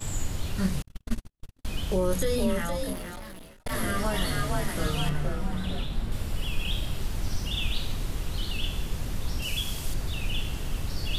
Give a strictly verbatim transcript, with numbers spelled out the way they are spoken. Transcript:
嗯，我最近还 OK， 但他会很